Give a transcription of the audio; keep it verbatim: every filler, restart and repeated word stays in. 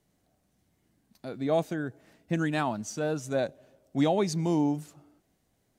Uh, the author Henry Nouwen says that we always move